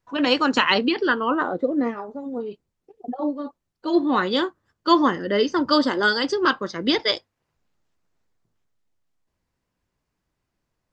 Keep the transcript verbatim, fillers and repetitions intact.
cái đấy còn chả ai biết là nó là ở chỗ nào, xong rồi ở đâu cơ. Câu hỏi nhá, câu hỏi ở đấy xong câu trả lời ngay trước mặt còn chả biết đấy.